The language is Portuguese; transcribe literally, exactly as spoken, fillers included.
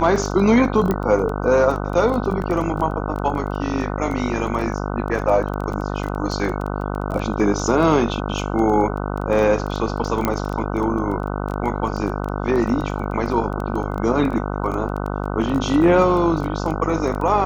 Mas no YouTube, cara, é, até o YouTube, que era uma, uma plataforma que pra mim era mais liberdade pra poder assistir o que você acha interessante, tipo, é, as pessoas postavam mais conteúdo, como eu posso dizer, verídico, mais conteúdo orgânico, né? Hoje em dia os vídeos são, por exemplo, ah,